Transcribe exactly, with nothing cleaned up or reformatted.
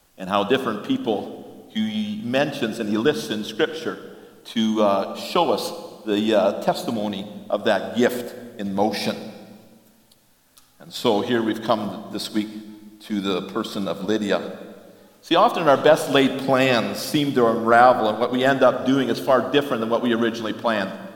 and how different people who he mentions and he lists in Scripture to uh, show us the uh, testimony of that gift in motion. And so here we've come this week to the person of Lydia. See, often our best laid plans seem to unravel, and what we end up doing is far different than what we originally planned.